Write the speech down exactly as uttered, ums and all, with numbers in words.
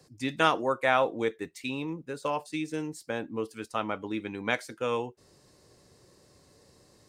did not work out with the team this offseason. Spent most of his time, I believe, in New Mexico.